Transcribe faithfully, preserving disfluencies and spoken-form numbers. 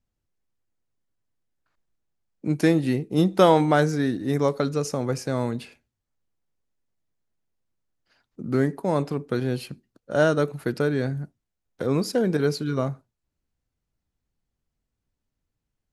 Entendi. Então, mas e, e localização vai ser onde? Do encontro pra gente. É, da confeitaria. Eu não sei o endereço de lá.